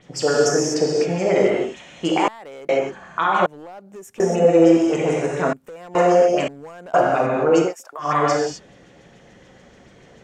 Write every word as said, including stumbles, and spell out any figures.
services to the community. He added, I have loved this community. It has become family and one of my greatest honors